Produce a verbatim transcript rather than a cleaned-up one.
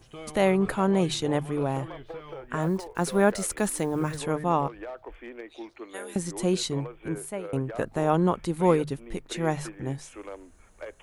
their incarnation everywhere. And, as we are discussing a matter of art, no hesitation in saying that they are not devoid of picturesqueness.